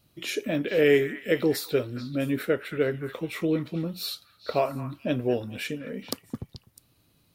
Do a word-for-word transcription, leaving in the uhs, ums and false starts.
H and A Eggleston manufactured agricultural implements, cotton and woolen machinery.